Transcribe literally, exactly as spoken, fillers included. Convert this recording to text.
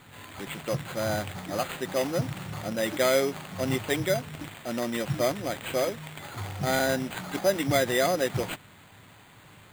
which have got uh, elastic on them, and they go on your finger and on your thumb like so, and depending where they are they've got